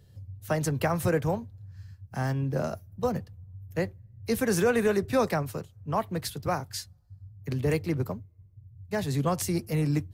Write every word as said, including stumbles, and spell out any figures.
find some camphor at home and uh, burn it, right? If it is really, really pure camphor, not mixed with wax, it'll directly become gaseous. You'll not see any liquid